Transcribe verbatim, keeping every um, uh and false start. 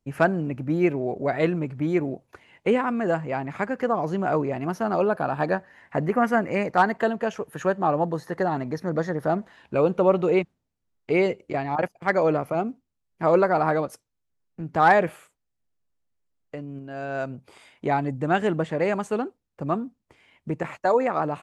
فن كبير و... وعلم كبير و... ايه يا عم ده، يعني حاجه كده عظيمه قوي. يعني مثلا اقول لك على حاجه، هديك مثلا ايه، تعال نتكلم كده شو... في شويه معلومات بسيطه كده عن الجسم البشري، فاهم؟ لو انت برضو ايه، ايه يعني عارف حاجه اقولها، فاهم؟ هقول لك على حاجه مثلا، انت عارف ان آم، يعني الدماغ البشريه مثلا، تمام، بتحتوي على